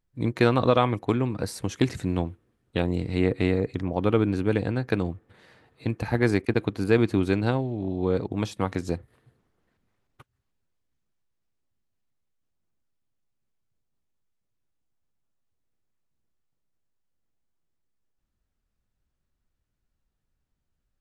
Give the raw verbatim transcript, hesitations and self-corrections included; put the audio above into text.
يمكن انا اقدر اعمل كله، بس مشكلتي في النوم. يعني هي هي المعضله بالنسبه لي انا كنوم. انت حاجه زي كده كنت ازاي بتوزنها و... ومشيت معاك ازاي؟